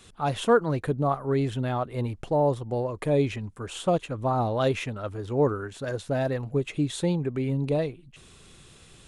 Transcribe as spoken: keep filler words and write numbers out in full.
I certainly could not reason out any plausible occasion for such a violation of his orders as that in which he seemed to be engaged.